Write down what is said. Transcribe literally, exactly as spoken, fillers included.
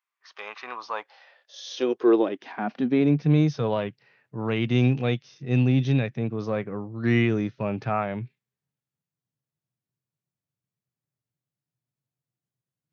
expansion was like super like captivating to me. So like raiding like in Legion, I think was like a really fun time.